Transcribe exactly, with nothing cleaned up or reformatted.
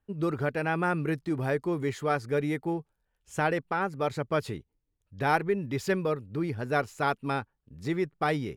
दुर्घटनामा मृत्यु भएको विश्वास गरिएको साढे पाँच वर्षपछि डार्विन डिसेम्बर दुई हजार सातमा जीवित पाइए।